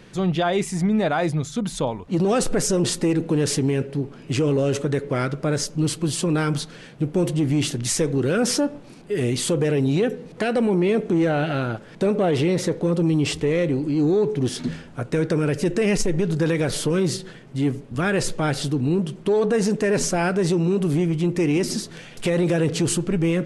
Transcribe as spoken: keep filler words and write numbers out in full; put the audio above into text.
onde há esses minerais no subsolo. E nós precisamos ter o conhecimento geológico adequado para nos posicionarmos do ponto de vista de segurança e soberania. Cada momento, e a, a, tanto a agência quanto o Ministério e outros, até o Itamaraty, têm recebido delegações de várias partes do mundo, todas interessadas, e o mundo vive de interesses, querem garantir o suprimento.